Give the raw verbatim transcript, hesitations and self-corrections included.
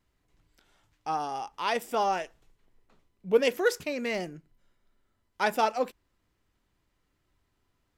Uh, I thought, when they first came in, I thought, okay,